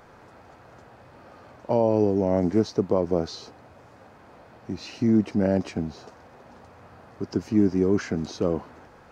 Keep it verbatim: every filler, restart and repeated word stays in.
all along just above us. These huge mansions with the view of the ocean. So